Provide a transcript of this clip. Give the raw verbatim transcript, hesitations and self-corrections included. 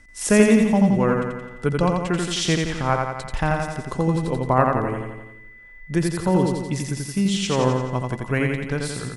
Sailing homeward, the doctor's ship had to pass the coast of Barbary. This coast is the seashore of the Great Desert.